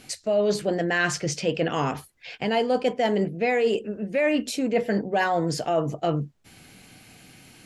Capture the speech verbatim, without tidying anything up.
exposed when the mask is taken off. And I look at them in very, very two different realms of, of